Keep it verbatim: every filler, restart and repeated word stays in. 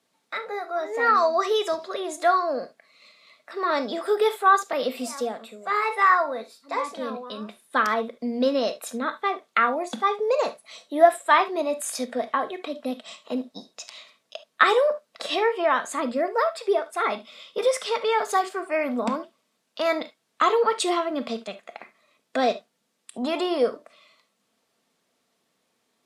I'm gonna go outside. No, Hazel, please don't. Come on, you could get frostbite if you yeah, stay out too long. Five hours. That's not in five minutes. Not five hours, five minutes. You have five minutes to put out your picnic and eat. I don't care if you're outside. You're allowed to be outside. You just can't be outside for very long. And I don't want you having a picnic there. But you do you.